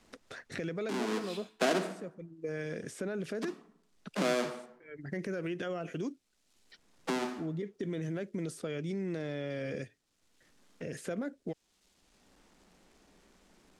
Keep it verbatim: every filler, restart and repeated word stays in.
خلي بالك برضه انا رحت تعرف. مصيف ال- السنه اللي فاتت. كان اه. في مكان كده بعيد قوي على الحدود. وجبت من هناك من الصيادين آه، آه، سمك.